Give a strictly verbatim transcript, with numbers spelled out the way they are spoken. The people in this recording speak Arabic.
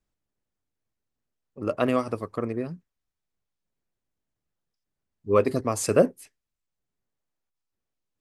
لا، انهي واحده فكرني بيها؟ هو دي كانت مع السادات؟